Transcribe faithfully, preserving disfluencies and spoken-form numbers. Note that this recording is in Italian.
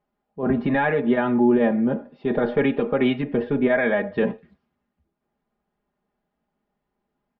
Originario di Angoulême, si è trasferito a Parigi per studiare legge.